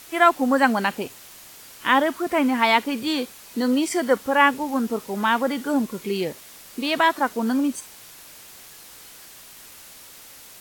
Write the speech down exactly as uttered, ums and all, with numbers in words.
रावखौ मोजां मोनाखै आरो फोथायनो हायाखै दि नोंनि सोदोबफोरा गुबुनफोरखौ माबोरै गोहोम खोख्लैयो। बे बाथ्राखौ नों मिथि